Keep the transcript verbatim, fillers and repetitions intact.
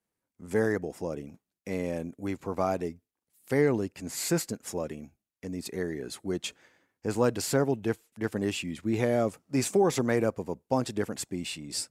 variable flooding, and we've provided fairly consistent flooding in these areas, which has led to several diff different issues. We have, these forests are made up of a bunch of different species,